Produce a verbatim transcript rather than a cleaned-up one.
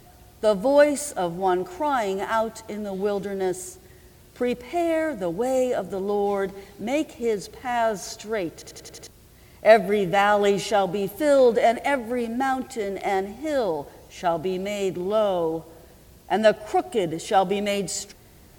the voice of one crying out in the wilderness, prepare the way of the Lord, make his paths straight. Every valley shall be filled, and every mountain and hill shall be made low, and the crooked shall be made straight,